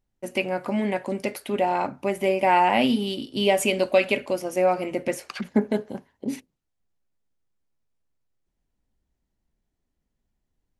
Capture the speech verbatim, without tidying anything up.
pues, tenga como una contextura pues delgada y, y haciendo cualquier cosa se bajen de peso.